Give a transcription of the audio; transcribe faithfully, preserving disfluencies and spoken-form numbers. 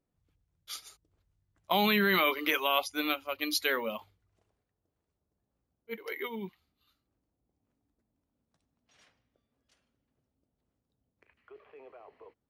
Only Remo can get lost in a fucking stairwell. Where do I go? Good thing about book.